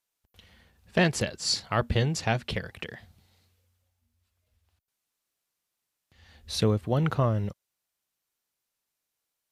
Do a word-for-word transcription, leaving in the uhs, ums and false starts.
Fansets. Our pins have character. So if OneCon